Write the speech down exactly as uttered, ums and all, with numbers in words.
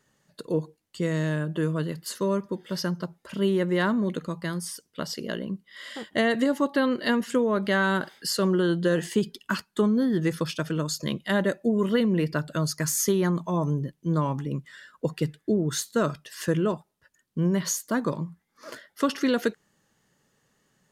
och eh, du har gett svar på placenta previa, moderkakans placering. Eh, vi har fått en, en fråga som lyder: fick atoni vid första förlossning. Är det orimligt att önska sen avnavling och ett ostört förlopp nästa gång? Först vill jag för